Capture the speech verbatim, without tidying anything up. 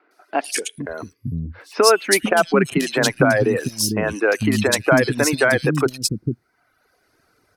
That's true. Yeah. So let's recap what a ketogenic diet is. And uh, ketogenic diet is any diet that puts